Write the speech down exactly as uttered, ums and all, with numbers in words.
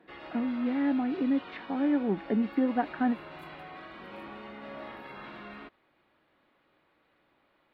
oh yeah, my inner child, and you feel that kind of